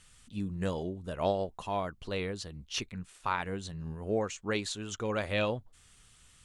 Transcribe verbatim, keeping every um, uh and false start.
You know that all card players and chicken fighters and horse racers go to hell.